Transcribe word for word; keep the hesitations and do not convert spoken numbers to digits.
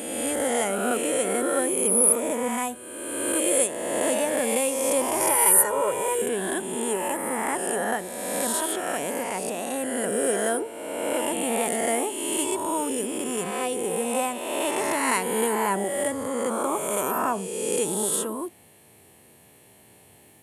Thời gian gần đây, trên các trang mạng xã hội lan truyền rất nhiều các phương pháp chữa bệnh, chăm sóc sức khỏe cho cả trẻ em lẫn người lớn. Theo các chuyên gia y tế, khi tiếp thu những kinh nghiệm hay từ dân gian hay các trang mạng đều là một kênh thông tin tốt để phòng trị một số